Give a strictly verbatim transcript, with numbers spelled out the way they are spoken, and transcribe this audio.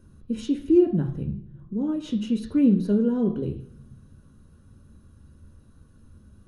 If she feared nothing, why should she scream so loudly?